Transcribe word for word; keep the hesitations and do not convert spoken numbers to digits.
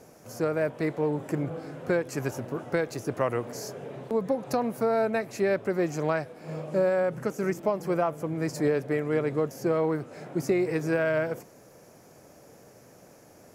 So that people can purchase the, purchase the products. We're booked on for next year provisionally uh, because the response we've had from this year has been really good, so we, we see it as a